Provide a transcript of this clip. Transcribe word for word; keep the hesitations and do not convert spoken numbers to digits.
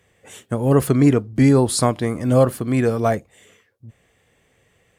in order for me to build something, in order for me to like